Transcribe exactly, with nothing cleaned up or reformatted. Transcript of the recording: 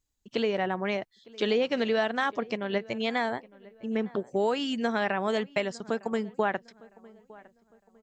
y que le diera la moneda. Yo le dije que no le iba a dar nada porque no le tenía nada y me empujó y nos agarramos del pelo. Eso fue como en cuarto.